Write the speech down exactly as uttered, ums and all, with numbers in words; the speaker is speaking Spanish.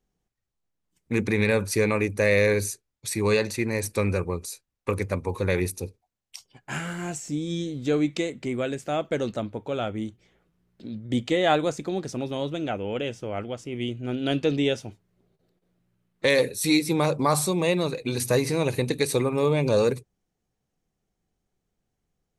Mi primera opción ahorita es, si voy al cine, es Thunderbolts, porque tampoco la he visto. Ah, sí, yo vi que, que igual estaba, pero tampoco la vi. Vi que algo así como que son los nuevos Vengadores o algo así vi. No, no entendí eso. Eh, sí, sí, más, más o menos. Le está diciendo a la gente que son los nuevos Vengadores,